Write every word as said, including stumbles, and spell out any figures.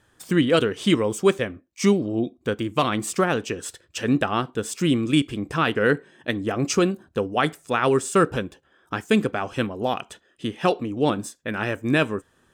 Three other heroes with him, Zhu Wu, the divine strategist, Chen Da, the stream-leaping tiger, and Yang Chun, the white flower serpent. I think about him a lot. He helped me once, and I have never...